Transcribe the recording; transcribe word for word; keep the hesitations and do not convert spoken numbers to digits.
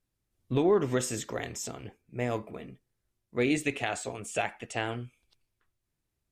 Lord Rhys's grandson, Maelgwyn, razed the castle and sacked the town.